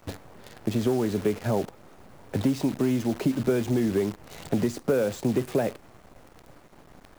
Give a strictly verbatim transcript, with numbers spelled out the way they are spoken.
which is always a big help. A decent breeze will keep the birds moving and disperse and deflect